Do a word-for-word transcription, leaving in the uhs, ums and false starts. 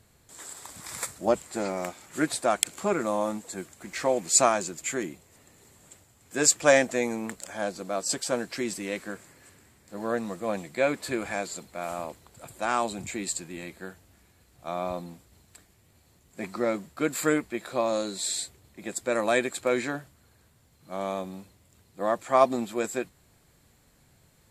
what uh, rootstock to put it on to control the size of the tree. This planting has about six hundred trees to the acre. The one we're going to go to has about a thousand trees to the acre. Um, they grow good fruit because it gets better light exposure. Um, there are problems with it.